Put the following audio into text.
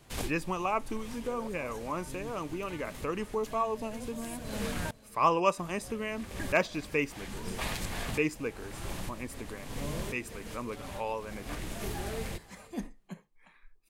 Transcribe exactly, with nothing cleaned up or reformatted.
It just went live two weeks ago. We had one sale and we only got thirty-four followers on Instagram. Follow us on Instagram. That's just face lickers. Face lickers on Instagram. Face lickers. I'm looking all in the